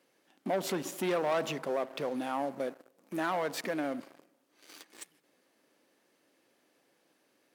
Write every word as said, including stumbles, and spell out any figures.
mostly theological up till now, but now it's going to